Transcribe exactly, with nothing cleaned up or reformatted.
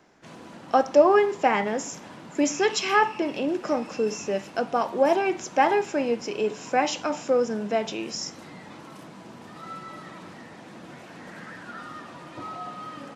Although in fairness, research has been inconclusive about whether it's better for you to eat fresh or frozen veggies.